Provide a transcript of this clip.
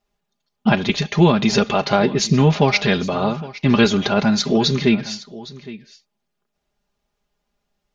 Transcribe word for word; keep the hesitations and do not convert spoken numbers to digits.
Eine Diktatur dieser Partei ist nur vorstellbar im Resultat eines großen Krieges.